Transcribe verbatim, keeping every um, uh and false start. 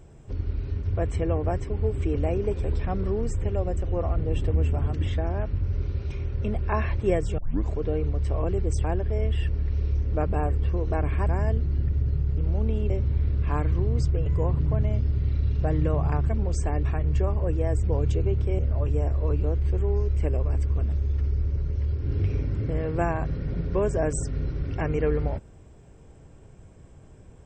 و تلاوته فی لیل که هم روز تلاوت قرآن داشته باش و هم شب. این عهدی از جانب خدای متعال به خلقش و بر تو بر هر حال ایمونی هر روز به نگاه کنه و لااقل مسل پنجاه آیه از واجبه که آیه آیات رو تلاوت کنه. و باز از امیرالمومنین